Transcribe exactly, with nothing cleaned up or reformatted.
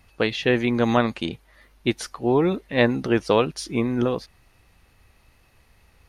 by shaving a monkey. It's cruel and results in loss.